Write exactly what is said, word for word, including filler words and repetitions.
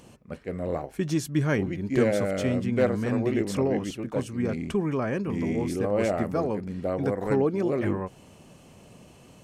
Fiji is behind in terms of changing and amending its laws because we are too reliant on the laws that was developed in the colonial era.